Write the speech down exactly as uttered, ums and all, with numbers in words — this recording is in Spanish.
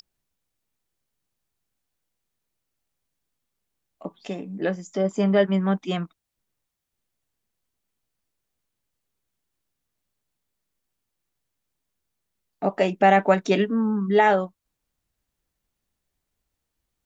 Ok, los estoy haciendo al mismo tiempo. Ok, para cualquier mm, lado.